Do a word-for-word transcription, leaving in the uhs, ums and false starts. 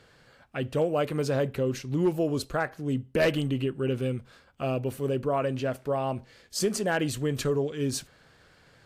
I don't like him as a head coach. Louisville was practically begging to get rid of him uh, before they brought in Jeff Brom. Cincinnati's win total is